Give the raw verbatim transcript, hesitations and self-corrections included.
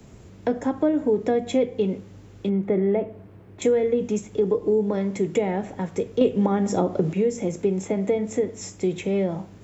A couple who tortured an intellectually disabled woman to death after eight months of abuse has been sentenced to jail.